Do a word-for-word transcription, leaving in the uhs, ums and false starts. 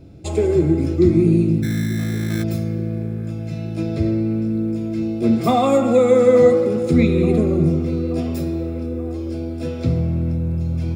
Sturdy breed. When hard work and freedom